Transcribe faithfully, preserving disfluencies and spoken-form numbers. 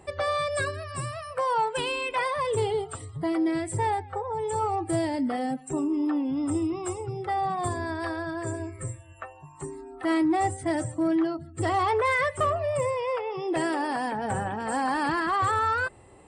కనసకులు గలకుండ